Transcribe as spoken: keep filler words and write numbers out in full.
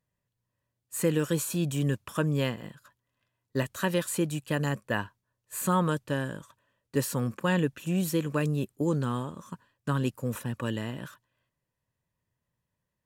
C'est le récit d'une première, la traversée du Canada, sans moteur, de son point le plus éloigné au nord, dans les confins polaires,